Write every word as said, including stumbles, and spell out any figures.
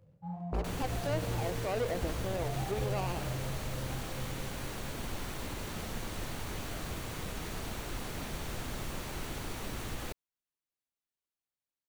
But captors are solid as a nail. Bring it on.